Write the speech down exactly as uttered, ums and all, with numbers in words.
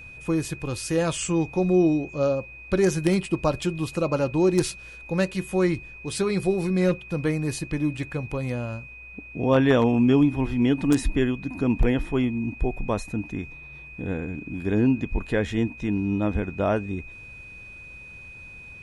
foi esse processo? Como uh, presidente do Partido dos Trabalhadores, como é que foi o seu envolvimento também nesse período de campanha? Olha, o meu envolvimento nesse período de campanha foi um pouco bastante uh, grande, porque a gente, na verdade...